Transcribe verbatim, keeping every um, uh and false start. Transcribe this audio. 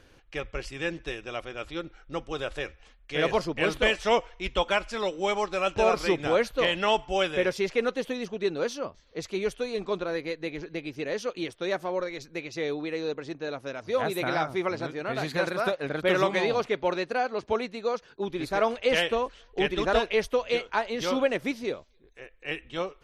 que el presidente de la Federación no puede hacer, que pero por supuesto. El beso y tocarse los huevos delante por de la reina, supuesto. Que no puede. Pero si es que no te estoy discutiendo eso, es que yo estoy en contra de que, de que, de que hiciera eso y estoy a favor de que, de que se hubiera ido de presidente de la Federación ya y de está. que la FIFA le sancionara. Pero, si es que el resto, el resto pero lo como... que digo es que por detrás los políticos utilizaron es que, esto, que, utilizaron que te, esto yo, en, en yo, su beneficio. Eh, eh, yo